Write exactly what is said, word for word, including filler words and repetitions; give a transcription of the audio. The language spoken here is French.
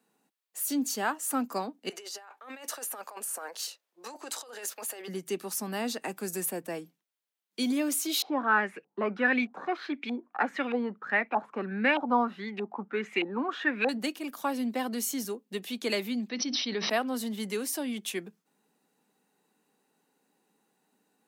Cynthia, cinq ans, est déjà un mètre cinquante-cinq. Beaucoup trop de responsabilités pour son âge à cause de sa taille. Il y a aussi Shiraz, la girlie très chippie, à surveiller de près parce qu'elle meurt d'envie de couper ses longs cheveux dès qu'elle croise une paire de ciseaux depuis qu'elle a vu une petite fille le faire dans une vidéo sur YouTube.